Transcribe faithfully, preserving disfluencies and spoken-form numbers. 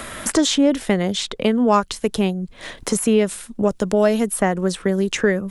Just as she had finished, in walked the king to see if what the boy had said was really true.